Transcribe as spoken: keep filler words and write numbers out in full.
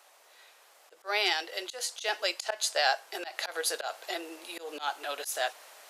the brand and just gently touch that, and that covers it up, and you'll not notice that